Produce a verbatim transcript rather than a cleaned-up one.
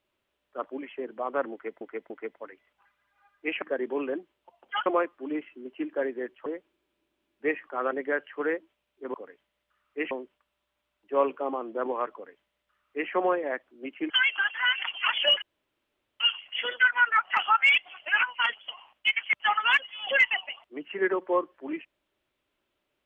তা পুলিশের বাধার মুখে মুখে মুখে পড়ে। এসবকারী বললেন, সময় পুলিশ মিছিলকারীদের ছড়ে বেশ কাঁদানে গ্যাস ছড়ে এবং করে এবং জল কামান ব্যবহার করে। এ সময় এক মিছিল মিছিলের ওপর পুলিশ